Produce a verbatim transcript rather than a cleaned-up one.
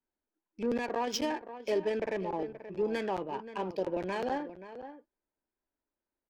Lluna roja, el vent remou; lluna nova, amb torbonada,